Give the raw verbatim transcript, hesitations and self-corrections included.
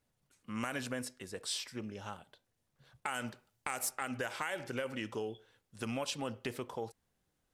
management is extremely hard. And at and the higher the level you go, the much more difficult